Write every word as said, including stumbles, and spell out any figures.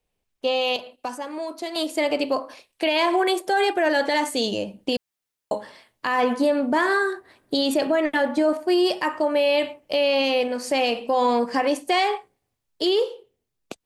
Que pasa mucho en Instagram, que tipo, creas una historia pero la otra la sigue. Alguien va y dice, bueno, yo fui a comer, eh, no sé, con Harry Styles y